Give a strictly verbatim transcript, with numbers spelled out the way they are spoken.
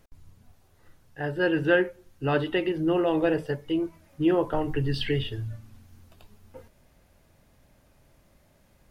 As a result, Logitech is no longer accepting new account registration.